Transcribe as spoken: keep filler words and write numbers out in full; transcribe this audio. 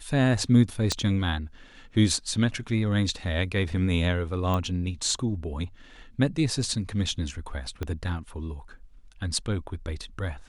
fair, smooth-faced young man, whose symmetrically arranged hair gave him the air of a large and neat schoolboy, met the Assistant Commissioner's request with a doubtful look, and spoke with bated breath.